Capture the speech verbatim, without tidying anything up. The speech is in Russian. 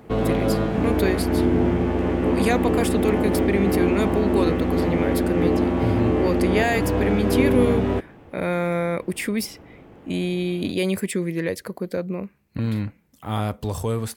делиться. Ну, то есть, я пока что только экспериментирую, но я полгода только занимаюсь комедией. Вот, и я экспериментирую, э, учусь, и я не хочу выделять какое-то одно. Mm. А плохое